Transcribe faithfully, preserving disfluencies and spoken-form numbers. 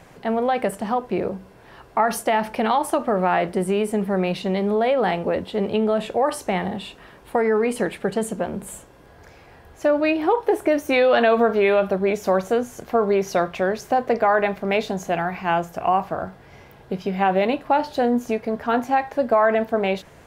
and would like us to help you. Our staff can also provide disease information in lay language, in English or Spanish, for your research participants. So we hope this gives you an overview of the resources for researchers that the GARD Information Center has to offer. If you have any questions, you can contact the GARD Information